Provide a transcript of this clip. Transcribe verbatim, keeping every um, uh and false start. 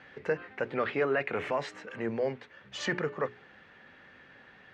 Dat u nog heel lekker vast in uw mond super krok.